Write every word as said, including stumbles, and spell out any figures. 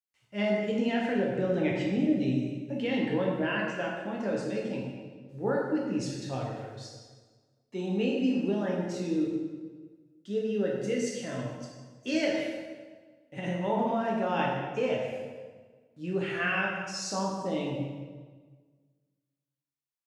And in the effort of building a community, again, going back to that point I was making, work with these photographers. They may be willing to give you a discount if, and oh my God, if you have something